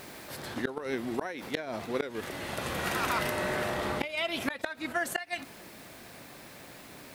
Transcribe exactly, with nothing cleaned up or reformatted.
You're right, yeah, whatever. Hey Eddie, can I talk to you for a second?